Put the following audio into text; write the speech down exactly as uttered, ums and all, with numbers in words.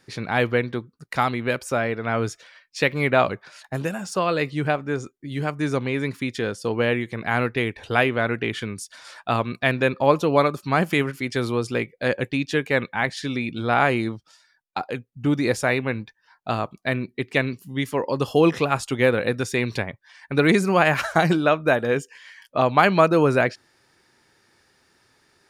I went to the Kami website and I was checking it out, and then I saw like you have this you have these amazing features, so where you can annotate live annotations, um, and then also one of the, my favorite features was like a, a teacher can actually live uh, do the assignment, uh, and it can be for the whole class together at the same time. And the reason why I love that is uh, my mother was actually